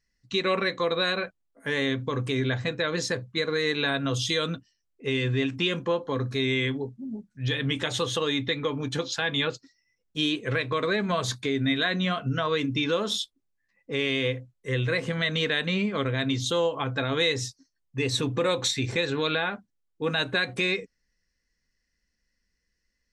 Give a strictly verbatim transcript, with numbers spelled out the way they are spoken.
quiero recordar, eh, porque la gente a veces pierde la noción eh, del tiempo, porque uh, yo en mi caso soy, tengo muchos años, y recordemos que en el año noventa y dos eh, el régimen iraní organizó a través de su proxy Hezbollah un ataque